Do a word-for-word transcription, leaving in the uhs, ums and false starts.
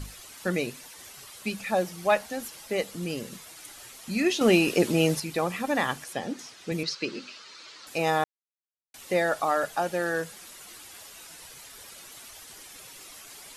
for me. Because what does fit mean? Usually it means you don't have an accent when you speak, and there are other